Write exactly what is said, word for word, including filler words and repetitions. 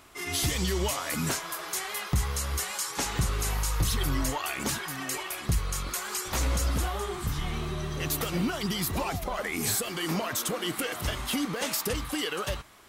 Genuine. Genuine. It's the nineties Block Party, Sunday, March twenty-fifth at KeyBank State Theater at